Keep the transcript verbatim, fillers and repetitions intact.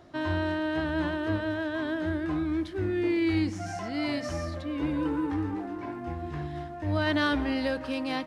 Can't resist you when I'm looking at